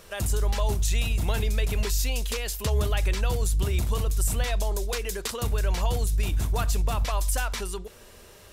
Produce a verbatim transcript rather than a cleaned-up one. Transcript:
Out to them O Gs, money making machine, cash flowing like a nosebleed. Pull up the slab on the way to the club where them hoes be. Watch them bop off top cause of